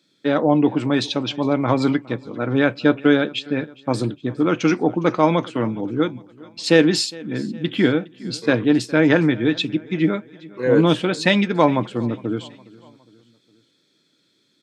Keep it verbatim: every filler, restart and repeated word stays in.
Veya on dokuz Mayıs çalışmalarına hazırlık yapıyorlar veya tiyatroya işte hazırlık yapıyorlar. Çocuk okulda kalmak zorunda oluyor. Servis e, bitiyor. İster gel ister gelme diyor. Çekip gidiyor. Ondan Evet. sonra sen gidip almak zorunda kalıyorsun.